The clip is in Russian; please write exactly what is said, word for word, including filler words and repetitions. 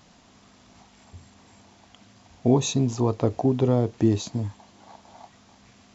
осень златокудрая песня